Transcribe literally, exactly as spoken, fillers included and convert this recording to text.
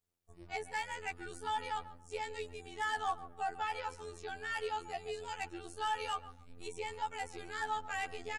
Está en el reclusorio siendo intimidado por varios funcionarios del mismo reclusorio y siendo presionado para que ya